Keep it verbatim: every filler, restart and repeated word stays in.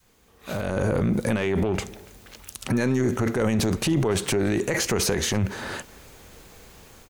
um, enabled. And then you could go into the keyboards to the extra section